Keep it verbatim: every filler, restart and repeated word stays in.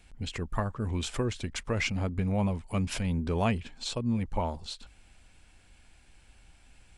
Mister Parker, whose first expression had been one of unfeigned delight, suddenly paused.